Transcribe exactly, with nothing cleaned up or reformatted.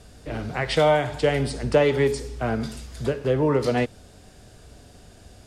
Um, Akshaya, James and David, um, they're all of an age.